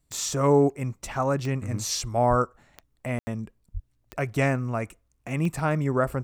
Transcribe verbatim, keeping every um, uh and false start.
so intelligent mm-hmm. and smart. And again, like anytime you reference